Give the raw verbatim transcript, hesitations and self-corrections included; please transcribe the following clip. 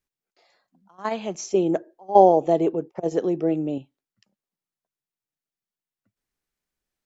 I had seen all that it would presently bring me.